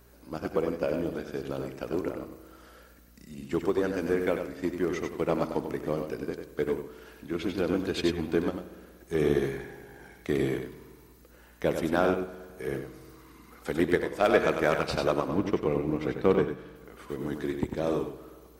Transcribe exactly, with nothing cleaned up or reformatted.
más de cuarenta años desde la dictadura, ¿no? Y yo podía entender que al principio eso fuera más complicado de entender, pero yo sinceramente sí es un tema eh, que, que al final eh, Felipe González, al que ahora se alaba mucho por algunos sectores, fue muy criticado